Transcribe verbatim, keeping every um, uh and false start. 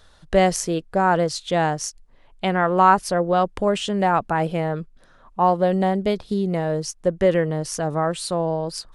Bessie, God is just, and our lots are well portioned out by him, although none but he knows the bitterness of our souls.